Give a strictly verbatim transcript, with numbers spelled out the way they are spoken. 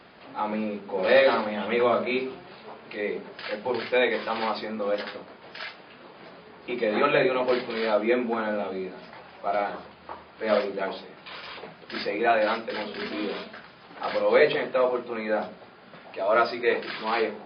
a mis colegas, a mis amigos aquí, que es por ustedes que estamos haciendo esto. Y que Dios le dio una oportunidad bien buena en la vida para rehabilitarse y seguir adelante con sus vidas. Aprovechen esta oportunidad, que ahora sí que no hay